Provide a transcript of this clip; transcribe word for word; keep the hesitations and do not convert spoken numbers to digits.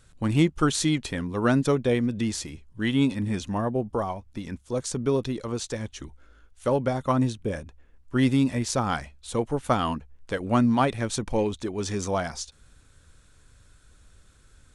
When he perceived him, Lorenzo de' Medici, reading in his marble brow the inflexibility of a statue, fell back on his bed, breathing a sigh so profound that one might have supposed it was his last.